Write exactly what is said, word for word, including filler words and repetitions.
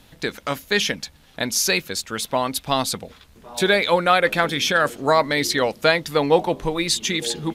efficient, and safest response possible. Today, Oneida County Sheriff Rob Maciel thanked the local police chiefs who